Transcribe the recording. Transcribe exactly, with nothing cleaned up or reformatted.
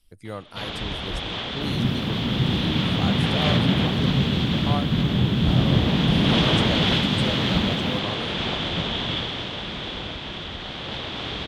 If you're on iTunes listening, please leave a review, five stars, heart. Um,